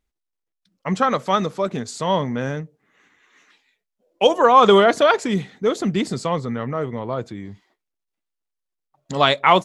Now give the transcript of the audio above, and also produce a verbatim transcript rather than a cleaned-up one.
I'm trying to find the fucking song, man. Overall, there were so actually there were some decent songs in there. I'm not even gonna lie to you. Like out